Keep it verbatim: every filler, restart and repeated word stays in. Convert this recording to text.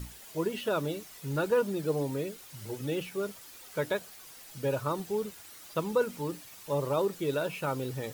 ओडिशा में नगर निगमों में भुवनेश्वर, कटक, बेरहामपुर, संबलपुर और राउरकेला शामिल हैं।